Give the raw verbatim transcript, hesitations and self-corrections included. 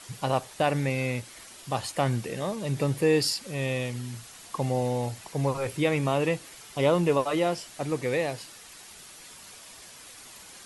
adaptarme bastante, ¿no? Entonces, eh, como, como decía mi madre, allá donde vayas, haz lo que veas.